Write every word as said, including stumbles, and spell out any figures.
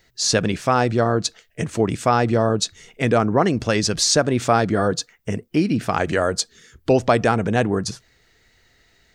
seventy-five yards, and forty-five yards, and on running plays of seventy-five yards and eighty-five yards, both by Donovan Edwards.